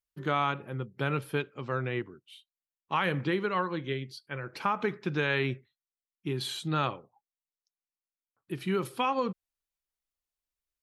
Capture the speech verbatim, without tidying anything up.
of God and the benefit of our neighbors. I am David Artley Gates, and our topic today is snow. If you have followed